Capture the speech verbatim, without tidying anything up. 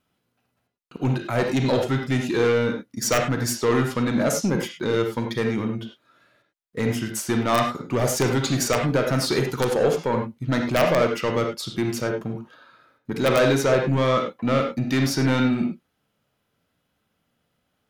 Und halt eben auch wirklich, äh, ich sag mal, die Story von dem ersten Match äh, von Kenny und Angels demnach. Du hast ja wirklich Sachen, da kannst du echt drauf aufbauen. Ich meine, klar war Jobber zu dem Zeitpunkt. Mittlerweile ist er halt nur, ne, in dem Sinne ein